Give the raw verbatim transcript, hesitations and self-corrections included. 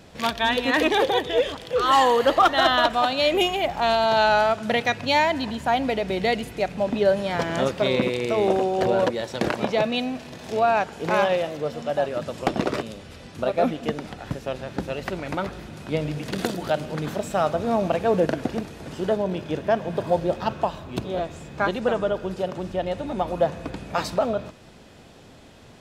Makanya au dong. Nah pokoknya ini uh, bracketnya didesain beda-beda di setiap mobilnya. Oke. Okay. Seperti itu. Luar biasa memang. Dijamin kuat. Inilah ah. yang gue suka dari Auto Project nih. Mereka Betul. bikin aksesoris-aksesoris itu memang yang dibikin tuh bukan universal, tapi memang mereka udah bikin, sudah memikirkan untuk mobil apa gitu. Yes, Jadi benar-benar kuncian-kunciannya itu memang udah pas banget.